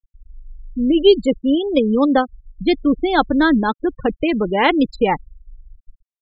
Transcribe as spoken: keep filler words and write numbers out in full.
मिगी जकीन नेईं होंदा जे तुसें अपना नक्क खट्टे बगैर निच्छेआ ऐ।